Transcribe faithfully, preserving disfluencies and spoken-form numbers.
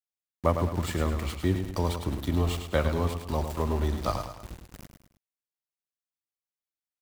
va proporcionar un respir a les contínues pèrdues en el front oriental.